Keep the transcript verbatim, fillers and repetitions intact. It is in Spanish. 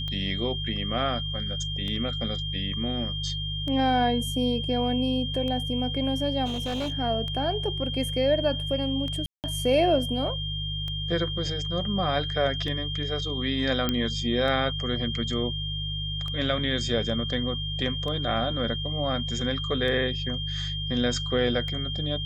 Digo, prima, con las primas, con los primos. Ay, sí, qué bonito. Lástima que nos hayamos alejado tanto, porque es que de verdad fueron muchos paseos, ¿no? Pero pues es normal, cada quien empieza su vida, la universidad, por ejemplo, yo en la universidad ya no tengo tiempo de nada, no era como antes en el colegio, en la escuela, que uno tenía